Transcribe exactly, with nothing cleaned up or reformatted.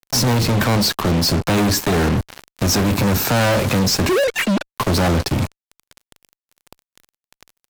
The fascinating consequence of Bayes' theorem is that we can infer against the causality.